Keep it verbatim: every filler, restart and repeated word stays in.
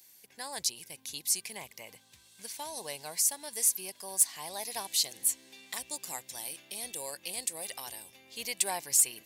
Technology that keeps you connected. The following are some of this vehicle's highlighted options: Apple CarPlay and or Android Auto, heated driver's seat,